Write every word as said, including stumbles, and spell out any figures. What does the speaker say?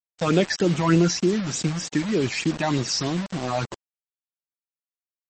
So next up joining us here in the Scene Studio is Shoot Down the Sun. Uh,